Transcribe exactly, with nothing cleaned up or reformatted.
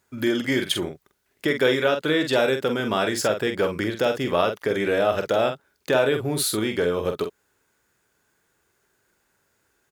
દિલગીર છું કે ગઈ રાત્રે જ્યારે તમે મારી સાથે ગંભીરતાથી વાત કરી રહ્યા હતા ત્યારે હું સૂઈ ગયો હતો.